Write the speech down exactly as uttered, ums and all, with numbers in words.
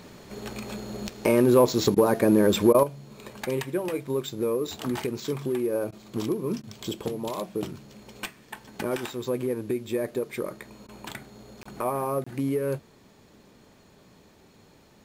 And there's also some black on there as well. And if you don't like the looks of those, you can simply uh, remove them, just pull them off, and now it just looks like you have a big jacked up truck. Uh, the uh,